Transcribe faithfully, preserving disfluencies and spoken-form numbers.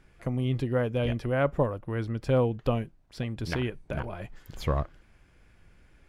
can we integrate that yep. into our product? Whereas Mattel don't seem to no, see it that no. way. That's right.